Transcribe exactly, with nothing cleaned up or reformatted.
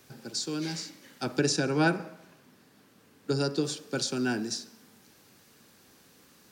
las personas a preservar los datos personales.